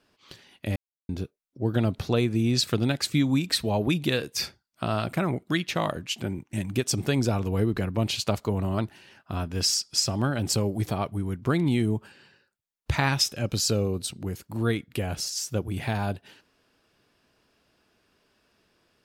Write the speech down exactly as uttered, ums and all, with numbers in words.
And we're going to play these for the next few weeks while we get uh, kind of recharged and, and get some things out of the way. We've got a bunch of stuff going on uh, this summer. And so we thought we would bring you past episodes with great guests that we had.